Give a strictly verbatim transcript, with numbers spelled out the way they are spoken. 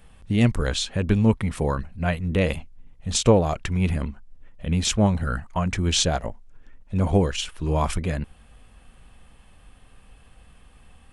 The Empress had been looking for him night and day, and stole out to meet him, and he swung her onto his saddle, and the horse flew off again.